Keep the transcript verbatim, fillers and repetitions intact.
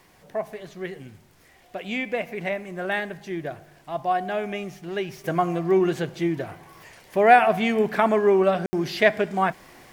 The prophet has written, "But you, Bethlehem, in the land of Judah, are by no means least among the rulers of Judah. For out of you will come a ruler who will shepherd my